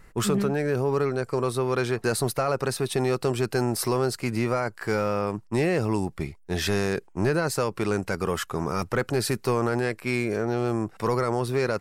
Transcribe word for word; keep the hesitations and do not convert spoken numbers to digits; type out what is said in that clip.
Už som mm-hmm. to niekde hovoril v nejakom rozhovore, že ja som stále presvedčený o tom, že ten slovenský divák uh, nie je hlúpy, že nedá sa opiť len tak rožkom a prepne si to na nejaký, ja neviem, program o zvierat